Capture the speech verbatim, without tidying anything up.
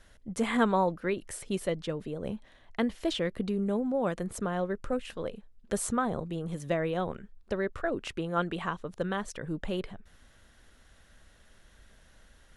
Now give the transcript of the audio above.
"Damn all Greeks," he said jovially, and Fisher could do no more than smile reproachfully, the smile being his very own, the reproach being on behalf of the master who paid him.